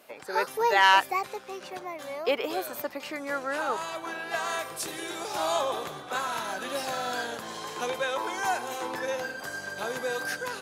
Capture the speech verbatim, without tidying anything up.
So it's Wait, that. Is that the picture in my room? It is. It's the picture in your room. I would like to hold my hand.